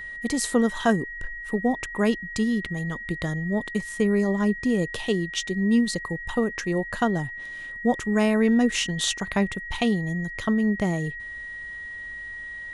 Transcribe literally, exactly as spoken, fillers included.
It is full of hope, for what great deed may not be done, what ethereal idea caged in music or poetry or colour, what rare emotion struck out of pain in the coming day.